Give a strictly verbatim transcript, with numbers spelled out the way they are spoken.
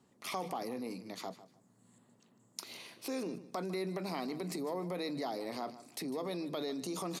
เข้าไปนั่นเองนะครับซึ่งประเด็นปัญหานี้เป็นถือว่าเป็นประเด็นใหญ่นะครับถือว่าเป็นประเด็นที่ค่อน